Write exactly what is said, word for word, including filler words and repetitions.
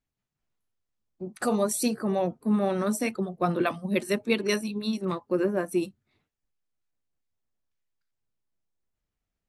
Como sí, como, como no sé, como cuando la mujer se pierde a sí misma o cosas así.